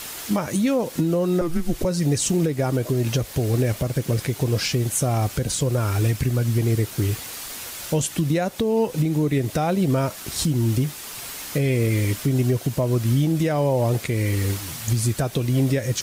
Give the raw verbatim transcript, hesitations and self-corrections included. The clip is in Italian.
Ma io non avevo quasi nessun legame con il Giappone, a parte qualche conoscenza personale prima di venire qui. Ho studiato lingue orientali, ma hindi, e quindi mi occupavo di India, ho anche visitato l'India e